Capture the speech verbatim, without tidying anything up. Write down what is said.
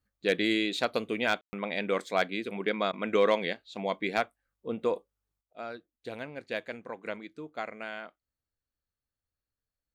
Jadi saya tentunya akan mengendorse lagi, kemudian mendorong ya semua pihak untuk uh, jangan ngerjakan program itu karena